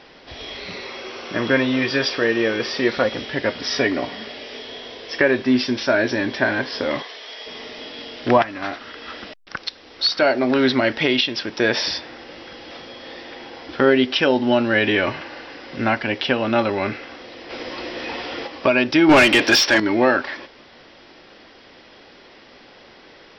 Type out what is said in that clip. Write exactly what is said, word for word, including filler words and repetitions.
I'm going to use this radio to see if I can pick up the signal. It's got a decent sized antenna, so why not? I'm starting to lose my patience with this. I've already killed one radio. I'm not going to kill another one. But I do want to get this thing to work.